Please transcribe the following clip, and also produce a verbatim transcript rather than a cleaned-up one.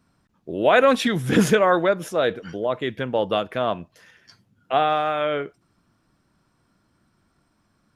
why don't you visit our website, blockade pinball dot com? Uh,